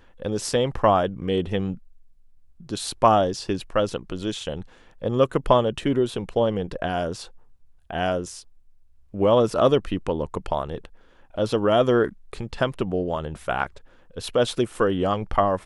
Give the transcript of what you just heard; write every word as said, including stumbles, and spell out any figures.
and the same pride made him despise his present position and look upon a tutor's employment as, as well as other people look upon it, as a rather contemptible one, in fact, especially for a young, powerful